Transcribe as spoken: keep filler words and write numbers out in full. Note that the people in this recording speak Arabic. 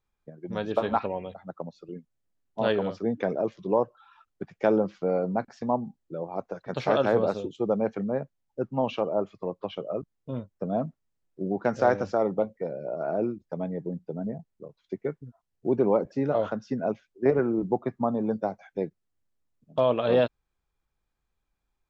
يعني ما دي فكره طبعا احنا كمصريين اه أيوة. كمصريين كان الألف دولار بتتكلم في ماكسيمم، لو حتى كانت ساعتها هيبقى سوق سودا مية في المية اتناشر ألف تلتاشر ألف م. تمام. وكان ساعتها أيوة. سعر البنك اقل ثمانية فاصلة ثمانية لو تفتكر، ودلوقتي لا أوه. خمسين ألف غير البوكيت ماني اللي انت هتحتاجه. اه لا هي